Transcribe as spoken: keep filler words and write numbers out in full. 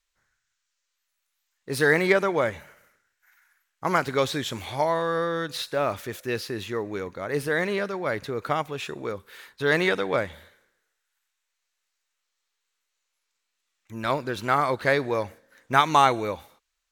Is there any other way? I'm going to have to go through some hard stuff if this is your will, God. Is there any other way to accomplish your will? Is there any other way? No, there's not. Okay, well, not my will.